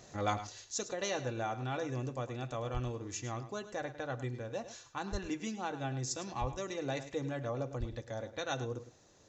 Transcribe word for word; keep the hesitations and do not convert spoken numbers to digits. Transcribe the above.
So கிடையாதுல்ல. அதனால இது வந்து பார்த்தீங்கன்னா தவறான ஒரு விஷயம். அக்வயர்ட் கேரக்டர் அப்படின்றது அந்த லிவிங் ஆர்கானிசம் அதோடைய லைஃப் டைமில் டெவலப் பண்ணிக்கிட்ட கேரக்டர். அது ஒரு